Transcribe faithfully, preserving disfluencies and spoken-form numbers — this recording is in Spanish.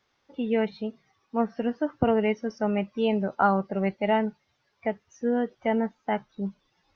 Kiyoshi mostró sus progresos sometiendo a otro veterano, Kazuo Yamazaki.